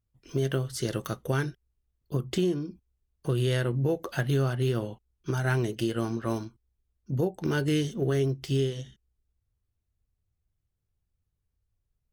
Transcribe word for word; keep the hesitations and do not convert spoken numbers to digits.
mito cito ka kwan, otim oyero buk aryo aryo ma rangigi rom rom. Buk magi weng tye